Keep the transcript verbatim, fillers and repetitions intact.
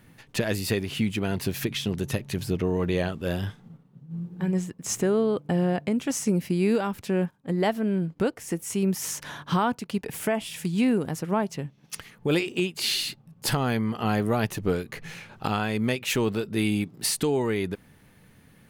to, as you say, the huge amount of fictional detectives that are already out there. And is it still uh, interesting for you after eleven books? It seems hard to keep it fresh for you as a writer. Well, each time I write a book, I make sure that the story, the